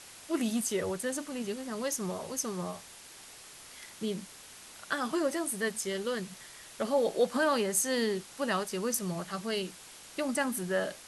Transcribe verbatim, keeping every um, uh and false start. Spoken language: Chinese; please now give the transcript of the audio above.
不理解，我真的是不理解，会想为什么为什么你啊会有这样子的结论？然后我我朋友也是不了解为什么他会用这样子的